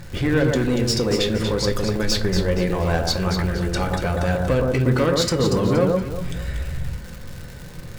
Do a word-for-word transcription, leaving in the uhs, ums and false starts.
Here I'm doing the installation, of course I cleaned my screen already and all that, so I'm not going to really talk about that. But in regards to the logo,